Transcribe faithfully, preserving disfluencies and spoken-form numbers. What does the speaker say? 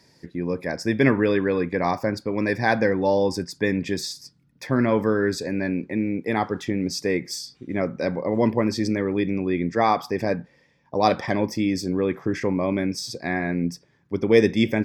you look at. So they've been a really, really good offense, but when they've had their lulls, it's been just turnovers and then in, inopportune mistakes. You know, at one point in the season, they were leading the league in drops. They've had a lot of penalties in really crucial moments, and with the way the defense